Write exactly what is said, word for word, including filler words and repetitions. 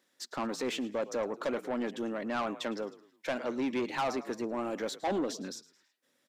conversation, but uh, what California is doing right now in terms of trying to alleviate housing because they want to address homelessness.